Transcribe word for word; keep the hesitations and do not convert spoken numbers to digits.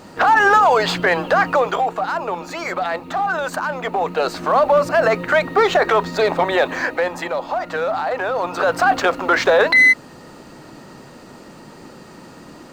Hallo, ich bin Duck und rufe an, um Sie über ein tolles Angebot des Frobos Electric Bücherclubs zu informieren. Wenn Sie noch heute eine unserer Zeitschriften bestellen...